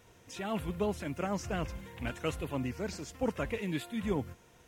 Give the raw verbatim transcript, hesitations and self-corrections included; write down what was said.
Speciaal voetbal centraal staat, met gasten van diverse sporttakken in de studio.